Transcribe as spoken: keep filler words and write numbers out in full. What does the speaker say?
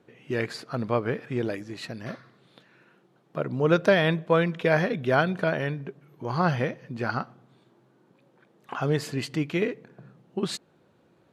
यह एक अनुभव है, रियलाइजेशन है। पर मूलतः एंड पॉइंट क्या है? ज्ञान का एंड वहाँ है जहाँ हमें सृष्टि के उस